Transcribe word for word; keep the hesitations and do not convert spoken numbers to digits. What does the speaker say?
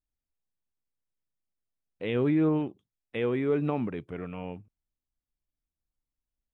He oído, he oído el nombre, pero no.